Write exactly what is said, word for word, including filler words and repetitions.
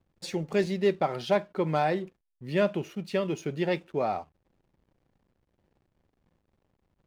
présidée par Jacques Commaille vient au soutien de ce directoire.